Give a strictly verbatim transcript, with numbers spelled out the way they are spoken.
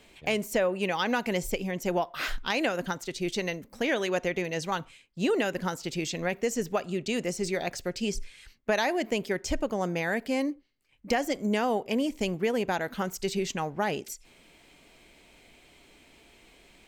Yeah. And so, you know, I'm not going to sit here and say, well, I know the Constitution and clearly what they're doing is wrong. You know the Constitution, Rick. This is what you do. This is your expertise. But I would think your typical American doesn't know anything really about our constitutional rights.